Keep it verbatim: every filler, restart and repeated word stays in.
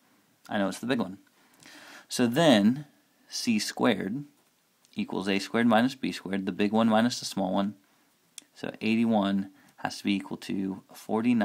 I know it's the big one. So then c squared equals a squared minus b squared, the big one minus the small one. So eighty-one has to be equal to forty-nine